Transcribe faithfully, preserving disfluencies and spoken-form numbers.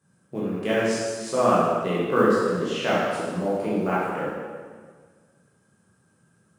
When the guests saw it, they burst into shouts of mocking laughter.